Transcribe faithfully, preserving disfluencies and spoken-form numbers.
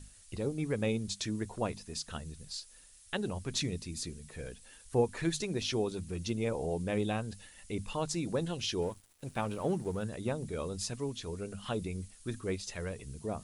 It only remained to requite this kindness, and an opportunity soon occurred. For coasting the shores of Virginia or Maryland, a party went on shore and found an old woman, a young girl, and several children hiding with great terror in the grass.